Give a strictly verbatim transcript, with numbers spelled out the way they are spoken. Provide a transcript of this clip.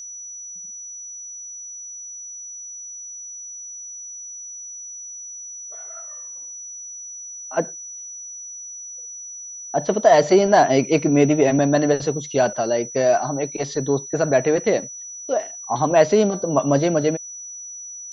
अ- अच्छा, पता है, ऐसे ही ना एक, एक मेरी भी मैं, मैंने वैसे कुछ किया था। लाइक हम एक ऐसे दोस्त के साथ बैठे हुए थे, तो हम ऐसे ही मतलब मजे मजे में